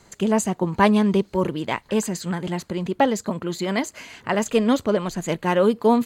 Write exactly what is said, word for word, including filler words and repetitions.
que las acompañan de por vida. Esa es una de las principales conclusiones a las que nos podemos acercar hoy con